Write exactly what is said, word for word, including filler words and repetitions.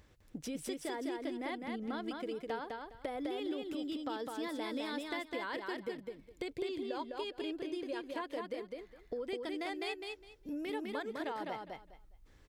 जिस चाल्ली कन्नै बीमा विक्रेता पैह्लें लोकें गी पालसियां लैने आस्तै त्यार करदे न ते फ्ही लौह्के प्रिंट दी व्याख्या करदे न, ओह्दे कन्नै में मेरा मन खराब ऐ।